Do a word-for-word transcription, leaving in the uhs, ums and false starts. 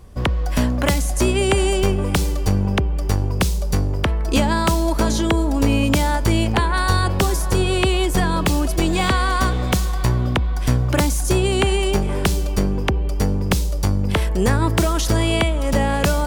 Прости, я ухожу, меня ты отпусти, забудь меня. Прости, нам в прошлое